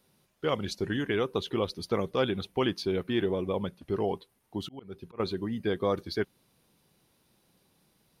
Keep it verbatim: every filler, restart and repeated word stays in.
Peaminister Jüri Ratas külastas täna Tallinnas Politsei- ja Piirivalveameti bürood, kus uuendati parasjagu I D-kaardi sertifikaati.